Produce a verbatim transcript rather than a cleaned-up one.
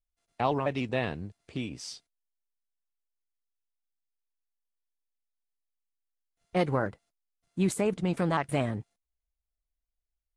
Alrighty then, peace. Edward. You saved me from that van.